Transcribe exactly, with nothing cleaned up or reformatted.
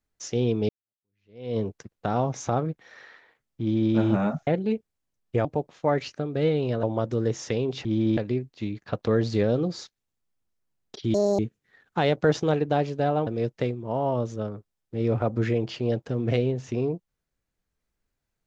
assim, meio nojento e tal, sabe? E Aham. Ellie é um pouco forte também, ela é uma adolescente e ali de catorze anos, que aí a personalidade dela é meio teimosa, meio rabugentinha também, assim,